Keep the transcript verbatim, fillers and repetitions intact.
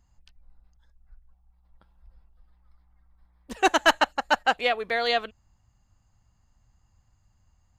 Yeah, we barely have a...